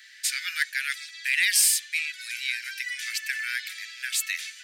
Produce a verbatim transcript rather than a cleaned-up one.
Zabalak Garabu berez, Bilbo hiri erratiko bazterrak naste.